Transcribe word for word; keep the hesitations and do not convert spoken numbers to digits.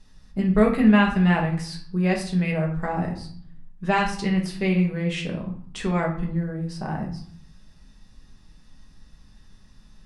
In broken mathematics, we estimate our prize, vast in its fading ratio to our penurious eyes.